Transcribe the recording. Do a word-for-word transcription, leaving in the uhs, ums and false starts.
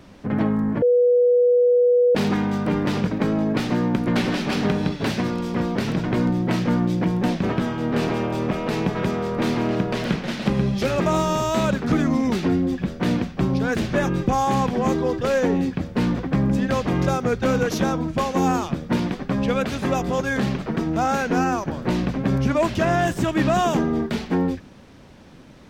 Sinon toute la meute de chiens vous fendra. Je vais tous voir pendu à un arbre. Je vais au quai survivant.